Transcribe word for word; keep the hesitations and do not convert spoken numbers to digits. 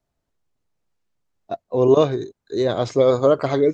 والله يعني اصل هقول لك حاجه،